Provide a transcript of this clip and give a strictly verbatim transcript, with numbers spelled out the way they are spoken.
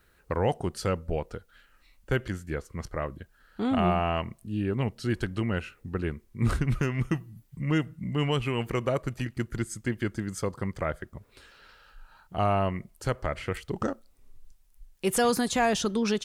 року це боти. Це піздець, насправді. Mm-hmm. А, і ну, ти так думаєш, блін, ми, ми, ми можемо продати тільки тридцять п'ять відсотків трафіку. А, це перша штука. І це означає, що дуже